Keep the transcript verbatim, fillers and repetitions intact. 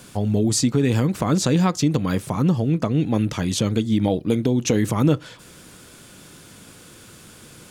無視佢哋響反洗黑錢同埋反恐等問題上嘅義務，令到罪犯啊